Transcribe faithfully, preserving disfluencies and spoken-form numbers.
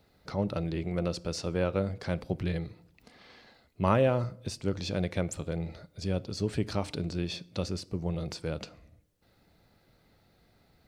Account anlegen, wenn das besser wäre, kein Problem. Maya ist wirklich eine Kämpferin. Sie hat so viel Kraft in sich, das ist bewundernswert.